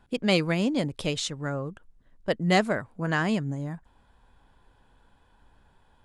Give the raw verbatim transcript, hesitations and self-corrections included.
It may rain in Acacia Road, but never when I am there.